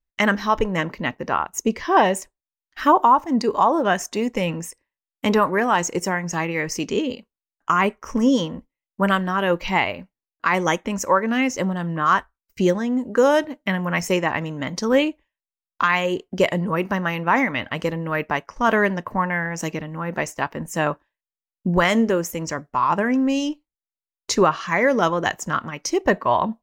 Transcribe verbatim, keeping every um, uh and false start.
and I'm helping them connect the dots. Because how often do all of us do things and don't realize it's our anxiety or O C D? I clean when I'm not okay. I like things organized, and when I'm not feeling good, and when I say that, I mean mentally, I get annoyed by my environment. I get annoyed by clutter in the corners. I get annoyed by stuff. And so when those things are bothering me to a higher level that's not my typical,